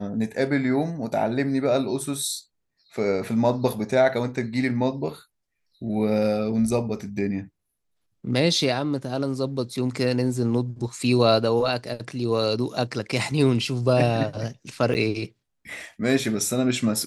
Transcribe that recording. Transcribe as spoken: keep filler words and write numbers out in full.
نتقابل يوم وتعلمني بقى الأسس في في المطبخ بتاعك، او انت تجيلي المطبخ و... ونظبط الدنيا. ماشي يا عم، تعالى نظبط يوم كده ننزل نطبخ فيه وادوقك اكلي وادوق اكلك يعني ونشوف بقى الفرق ايه. ماشي، بس انا مش مسؤول